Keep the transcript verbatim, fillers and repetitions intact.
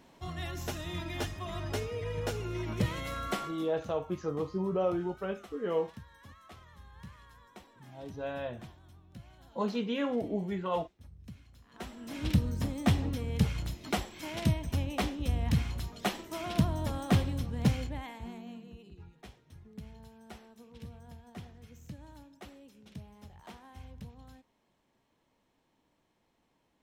E essa opção não se mudar a língua para espanhol. Mas é... Hoje em dia o, o visual...